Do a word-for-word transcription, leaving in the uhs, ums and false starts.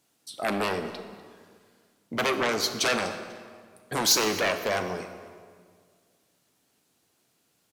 unnamed. But it was Jenna who saved our family.